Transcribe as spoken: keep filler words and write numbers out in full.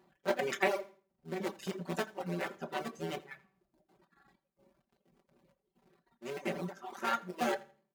แล้วก็มีใครไม่ยกทีมคนสักคนนึงแล้วจะเป็นทีมไหนนี่ไม่เห็นมันจะเข้าข้างกูเลย